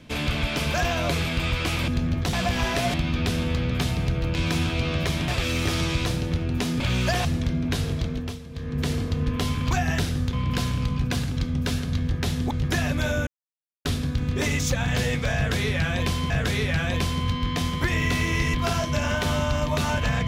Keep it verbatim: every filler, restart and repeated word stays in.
Shining very high, very high.